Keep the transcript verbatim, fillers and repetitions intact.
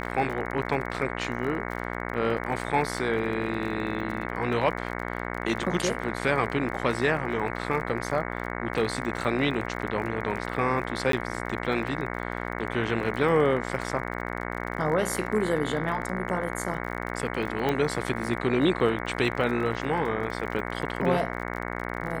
prendre autant de trains que tu veux euh, en France et en Europe. Et du coup, Ok. tu peux te faire un peu une croisière, mais en train comme ça, où tu as aussi des trains de nuit, donc tu peux dormir dans le train, tout ça, et visiter plein de villes. Donc euh, j'aimerais bien euh, faire ça. Ah ouais, c'est cool, j'avais jamais entendu parler de ça. Ça peut être vraiment bien, ça fait des économies, quoi. Tu payes pas le logement, euh, ça peut être trop trop bien. Ouais, ouais.